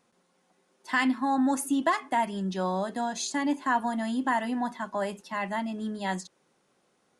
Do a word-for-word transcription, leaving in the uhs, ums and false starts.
تنها مصیبت در اینجا داشتن توانایی برای متقاعد کردن نیمی از